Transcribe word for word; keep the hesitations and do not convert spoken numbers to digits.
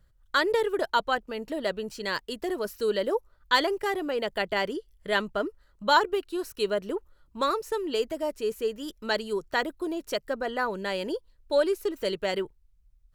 Underwood అపార్ట్మెంట్లో లభించిన ఇతర వస్తువులలో అలంకారమైన కటారి, రంపం, బార్బెక్యూ స్కివర్లు, మాంసం లేతగా చేసేది మరియు తరుక్కునే చెక్క బల్ల ఉన్నాయని పోలీసులు తెలిపారు.